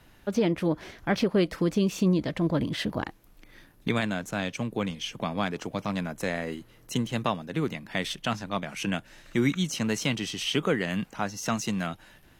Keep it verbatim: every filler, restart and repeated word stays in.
建筑，而且会途经悉尼的中国领事馆。另外呢，在中国领事馆外的烛光悼念呢，在今天傍晚的六点开始。张小刚表示呢，由于疫情的限制是十个人，他相信呢，